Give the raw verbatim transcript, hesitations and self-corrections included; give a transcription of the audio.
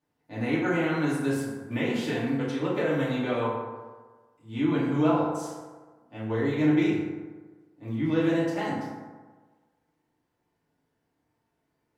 And Abraham is this nation, but you look at him and you go, you and who else? And where are you going to be? And you live in a tent.